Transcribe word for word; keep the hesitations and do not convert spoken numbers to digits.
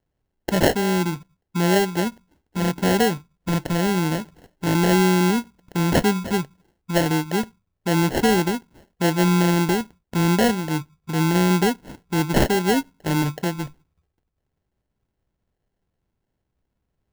تخيل ملذة متر متر لملون تنسج درجة لمسير لذنب مندر لمند يبسر لمتر